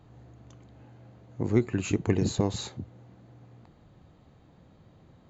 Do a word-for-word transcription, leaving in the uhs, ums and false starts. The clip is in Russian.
выключи пылесос